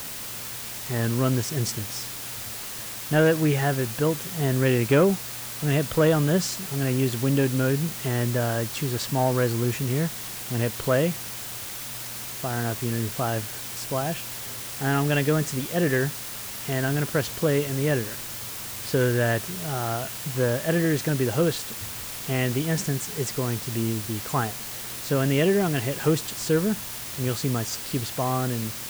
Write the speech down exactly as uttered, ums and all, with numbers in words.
and run this instance. Now that we have it built and ready to go, I'm going to hit play on this. I'm going to use windowed mode and uh, choose a small resolution here. I'm going to hit play, firing up Unity five Splash, and I'm going to go into the editor and I'm going to press play in the editor, so that uh, the editor is going to be the host and the instance is going to be the client. So in the editor I'm going to hit host server, and you'll see my cube spawn and